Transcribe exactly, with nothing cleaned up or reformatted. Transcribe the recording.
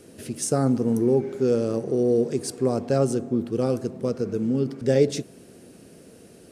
Fixat într-un loc, o exploatează cultural cât poate de mult. De aici